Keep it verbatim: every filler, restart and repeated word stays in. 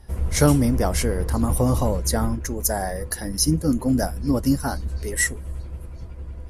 声明表示，他们婚后将住在肯辛顿宫的诺丁汉别墅。